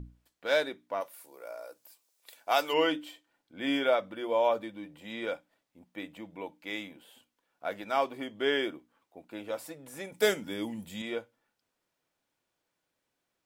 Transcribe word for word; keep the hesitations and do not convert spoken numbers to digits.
Pera e papo furado. À noite, Lira abriu a ordem do dia, impediu bloqueios. Aguinaldo Ribeiro, com quem já se desentendeu um dia,